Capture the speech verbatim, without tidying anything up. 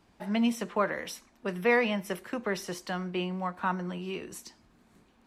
Many supporters, with variants of Cooper's system being more commonly used.